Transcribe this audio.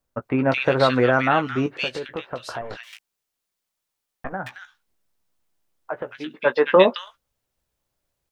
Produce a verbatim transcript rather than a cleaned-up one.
और तीन अक्षर का मेरा नाम, बीच कटे तो सब खाए, है ना। अच्छा बीच कटे तो